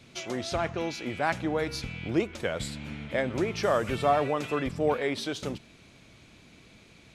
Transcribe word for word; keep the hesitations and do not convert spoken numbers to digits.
recycles, evacuates, leak tests, and recharges our one thirty-four A systems.